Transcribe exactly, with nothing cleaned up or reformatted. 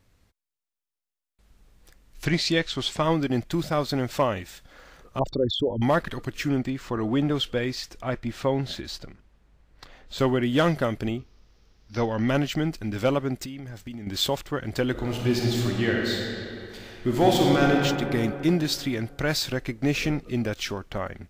three C X was founded in two thousand five after I saw a market opportunity for a Windows-based I P phone system. So we're a young company, though our management and development team have been in the software and telecoms business for years. We've also managed to gain industry and press recognition in that short time.